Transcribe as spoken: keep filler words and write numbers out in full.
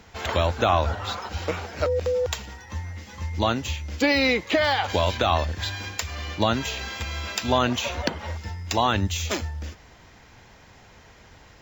twelve dollars. Lunch, decaf, twelve dollars. Lunch, lunch, lunch.